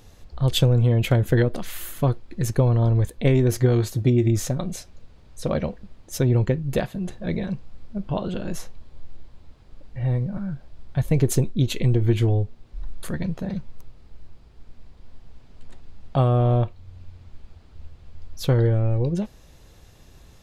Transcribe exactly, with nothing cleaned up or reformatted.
I'll chill in here and try and figure out what the fuck is going on with A, this ghost, B, these sounds. So I don't, so you don't get deafened again. I apologize. Hang on. I think it's in each individual friggin' thing. Uh, sorry, uh, what was that?